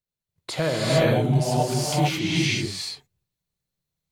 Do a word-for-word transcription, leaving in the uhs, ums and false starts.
Ten soft tissues.